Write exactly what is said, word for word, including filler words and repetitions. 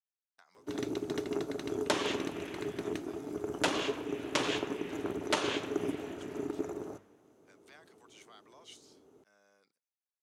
Werken wordt zwaar belast.